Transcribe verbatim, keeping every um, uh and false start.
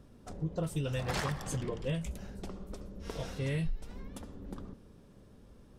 putar filmnya itu sebelumnya. Oke.